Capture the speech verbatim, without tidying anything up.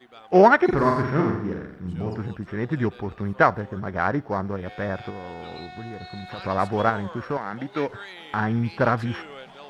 O anche però anche se vuol dire molto semplicemente di opportunità, perché magari quando hai aperto, vuol dire, cominciato a lavorare in questo ambito, hai intravisto